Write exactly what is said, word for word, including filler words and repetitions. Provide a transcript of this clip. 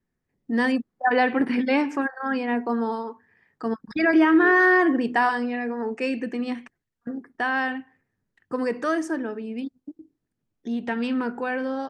Nadie podía hablar por teléfono y era como, como quiero llamar, gritaban y era como, ok, te tenías que conectar. Como que todo eso lo viví y también me acuerdo